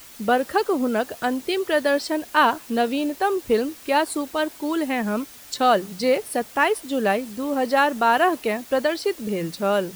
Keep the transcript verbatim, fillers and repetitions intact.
बरखक हुनक अन्तिम प्रदर्शन आ नवीनतम फिल्म क्या सुपर कूल हैं हम छल जे सत्ताइस जुलाई दू हजार बारह केँ प्रदर्शित भेल छल।